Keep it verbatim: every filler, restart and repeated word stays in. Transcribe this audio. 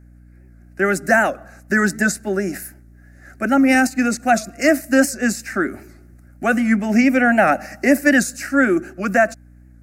There was doubt. There was disbelief. But let me ask you this question. If this is true, whether you believe it or not, if it is true, would that